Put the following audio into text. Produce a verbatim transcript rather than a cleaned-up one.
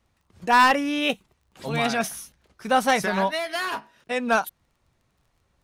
ダーリーお願いします。ください、その、変な。